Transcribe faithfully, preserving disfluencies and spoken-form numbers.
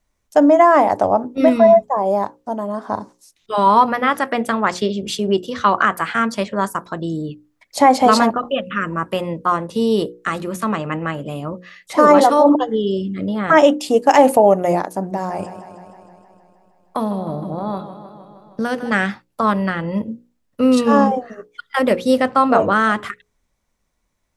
จำไม่ได้อะแต่ว่าอืไม่ค่อยได้ใช้มอะตอนนั้นนะคะอ๋อมันน่าจะเป็นจังหวะชีชีวิตที่เขาอาจจะห้ามใช้โทรศัพท์พอดีใช่ใช่ใช่แล้วมันก็เปลี่ยนผ่านมาเป็นตอนที่อายุสมัยมันใหม่แล้วถืใช่อว่าแล้วก็มาโชคดีนะเนี่ยมาอีกทีก็ iPhone เลยอะจำได้อ๋อเลิศนะตอนนั้นอืมใช่แล้วเดี๋ยวพี่ก็ต้องแบบว่า